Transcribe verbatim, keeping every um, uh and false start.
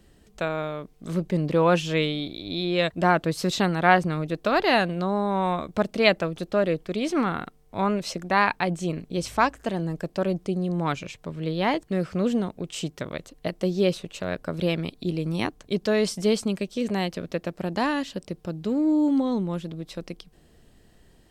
выпендрёжей. И да, то есть совершенно разная аудитория, но портрет аудитории туризма, он всегда один. Есть факторы, на которые ты не можешь повлиять, но их нужно учитывать. Это есть у человека время или нет. И то есть здесь никаких, знаете, вот это продаж, а ты подумал, может быть, все-таки